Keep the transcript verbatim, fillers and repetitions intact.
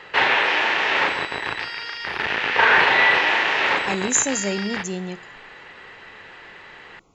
алиса займи денег